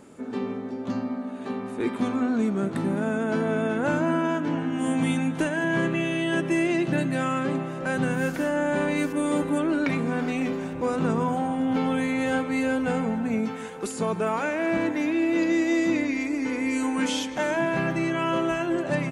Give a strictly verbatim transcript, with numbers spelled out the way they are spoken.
في كل مكان ومين تاني اديك رجعي انا تايب وكل هني ولا عمري ابي لوني قصاد عيني ومش قادر